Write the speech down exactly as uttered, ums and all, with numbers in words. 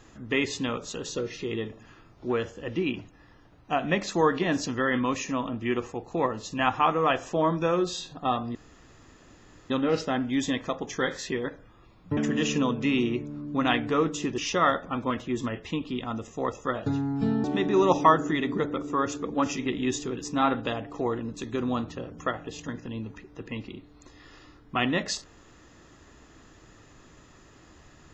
bass notes associated with a D. Uh, makes for, again, some very emotional and beautiful chords. Now, how do I form those? Um, you'll notice that I'm using a couple tricks here. A traditional D, when I go to the sharp, I'm going to use my pinky on the fourth fret. It's maybe a little hard for you to grip at first, but once you get used to it, it's not a bad chord, and it's a good one to practice strengthening the, the pinky. My next